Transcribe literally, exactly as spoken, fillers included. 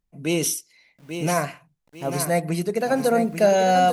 bis. Nah, habis naik bis itu kita kan turun ke